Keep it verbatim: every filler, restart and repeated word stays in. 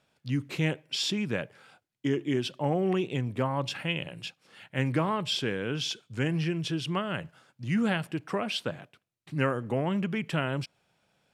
You can't see that. It is only in God's hands. And God says, vengeance is mine. You have to trust that. There are going to be times